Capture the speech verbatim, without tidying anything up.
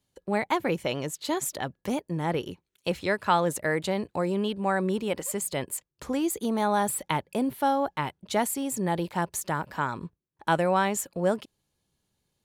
where everything is just a bit nutty. If your call is urgent or you need more immediate assistance, please email us at info at jessies nutty cups dot com. Otherwise, we'll